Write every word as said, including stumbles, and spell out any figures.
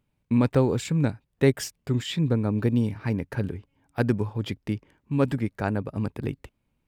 ꯃꯇꯧ ꯑꯁꯨꯝꯅ ꯇꯦꯛꯁ ꯇꯨꯡꯁꯤꯟꯕ ꯉꯝꯒꯅꯤ ꯍꯥꯏꯅ ꯈꯜꯂꯨꯏ, ꯑꯗꯨꯕꯨ ꯍꯧꯖꯤꯛꯇꯤ ꯃꯗꯨꯒꯤ ꯀꯥꯟꯅꯕ ꯑꯃꯠꯇ ꯂꯩꯇꯦ꯫